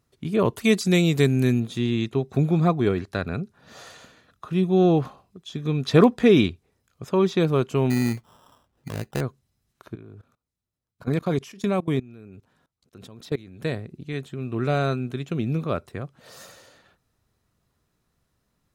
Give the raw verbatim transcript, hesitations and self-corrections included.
이게 어떻게 진행이 됐는지도 궁금하고요, 일단은. 그리고 지금 제로페이 서울시에서 좀 뭐랄까요, 그 강력하게 추진하고 있는 어떤 정책인데 이게 지금 논란들이 좀 있는 것 같아요.